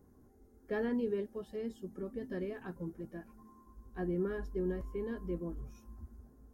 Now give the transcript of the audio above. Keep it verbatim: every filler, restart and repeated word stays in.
Cada nivel posee su propia tarea a completar, además de una escena de bonus.